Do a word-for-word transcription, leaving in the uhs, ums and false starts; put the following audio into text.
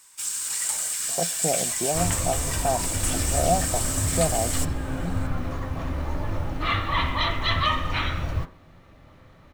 Trotz der Entbehrungsreichen Fahrt konnte er das Ziel erreichen.